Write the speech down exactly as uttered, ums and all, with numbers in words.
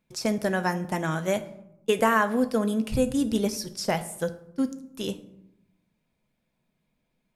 centonovantanove ed ha avuto un incredibile successo. Tutti